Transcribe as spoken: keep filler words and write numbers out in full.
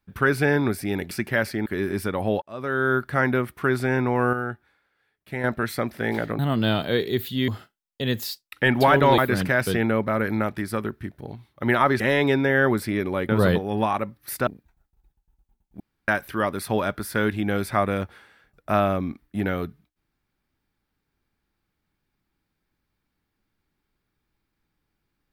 prison? Was he in a Cassian? Is it a whole other kind of prison or camp or something? I don't. I don't know. If you and it's and why totally don't why does Cassian but, know about it and not these other people? I mean, obviously, Aang in there was he in like knows right. a, a lot of stuff that throughout this whole episode he knows how to, um, you know.